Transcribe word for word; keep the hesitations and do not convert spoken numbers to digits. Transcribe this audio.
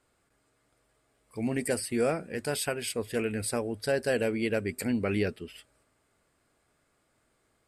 Komunikazioa eta sare sozialen ezagutza eta erabilera bikain baliatuz.